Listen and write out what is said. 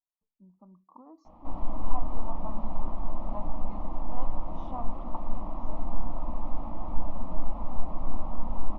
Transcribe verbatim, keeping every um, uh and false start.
Vom größten Teil ihrer Familie möchten wir so selten geschafft abgeben sehen.